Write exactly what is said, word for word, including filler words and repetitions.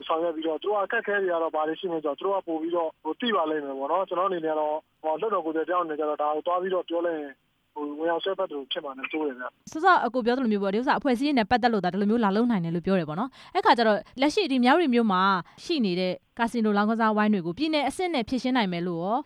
ဆောင်ရွက်ပြီးတော့သူတို့အခက်အခဲတွေကတော့ဘာတွေရှိနေကြတော့သူတို့ကပို့ပြီးတော့ဟိုတိပါလိမ့်မယ်ပေါ့နော်ကျွန်တော်အနေနဲ့ကတော့ဟောလွတ်တော်ကိုယ်ကြောင်းနေကြတော့ဒါကိုသွားပြီးတော့ပြောလိုက်ရင်ဟိုဝင်အောင်ဆွဲပတ်တို့ဖြစ်မှာနဲ့တိုးတယ်ဗျ။ဆော့ဆော့အကိုပြောသလိုမျိုးပေါ့ဒီဥစ္စာအဖွဲ့အစည်းနဲ့ပတ်သက်လို့ဒါဒီလိုမျိုးလာလုံးနိုင်တယ်လို့ပြောတယ်ပေါ့နော်။အဲ့ခါကျတော့လက်ရှိဒီမြောက်ရီမျိုးမှာရှိနေတဲ့ကာစီနိုလောင်းကစားဝိုင်းတွေကိုပြည်내အဆင့်နဲ့ဖြည့်ရှင်းနိုင်မယ်လို့ရော